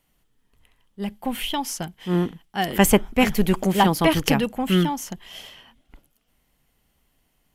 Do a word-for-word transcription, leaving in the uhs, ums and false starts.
La confiance. Mmh. Euh, enfin, cette perte de confiance, en tout cas. La perte de confiance. Mmh.